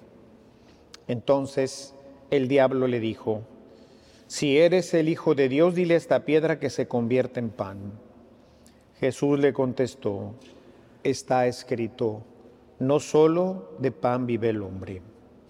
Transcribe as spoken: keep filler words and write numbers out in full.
Entonces el diablo le dijo: si eres el Hijo de Dios, dile a esta piedra que se convierta en pan. Jesús le contestó: está escrito, no solo de pan vive el hombre.